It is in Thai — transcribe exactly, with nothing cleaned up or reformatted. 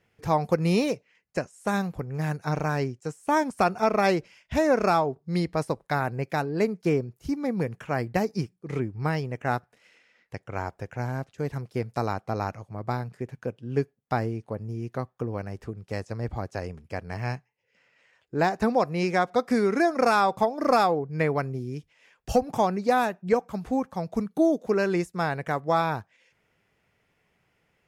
ทองคนนี้จะสร้างผลงานอะไรจะสร้างสรรค์อะไรให้เรามีประสบการณ์ในการเล่นเกมที่ไม่เหมือนใครได้อีกหรือไม่นะครับแต่กราบแต่ครับช่วยทำเกมตลาดตลาดออกมาบ้างคือถ้าเกิดลึกไปกว่านี้ก็กลัวนายทุนแกจะไม่พอใจเหมือนกันนะฮะและทั้งหมดนี้ครับก็คือเรื่องราวของเราในวันนี้ผมขออนุญาตยกคำพูดของคุณกู้คุลลิสมานะครับว่า